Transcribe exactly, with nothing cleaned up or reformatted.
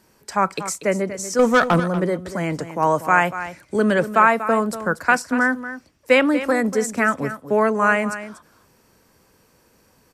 Talk extended Silver Unlimited plan to qualify. Limit of five phones per customer. Family plan discount with four lines.